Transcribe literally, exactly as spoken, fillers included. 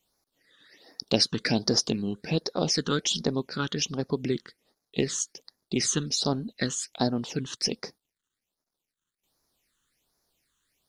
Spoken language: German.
Das bekannteste Moped aus der Deutschen Demokratischen Republik ist die Simson S einundfünfzig.